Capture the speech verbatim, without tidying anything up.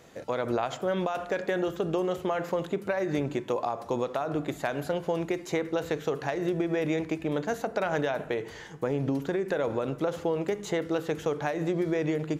और अब लास्ट में हम बात करते हैं दोस्तों दोनों स्मार्टफोन्स की प्राइसिंग की। तो आपको बता दूं कि सैमसंग फोन के छह प्लस एक सौ अट्ठाईस जीबी वेरियंट की कीमत है सत्रह हजार पे, वहीं दूसरी तरफ वन प्लस फोन के छह प्लस एक सौ अट्ठाईस जीबी वेरियंट की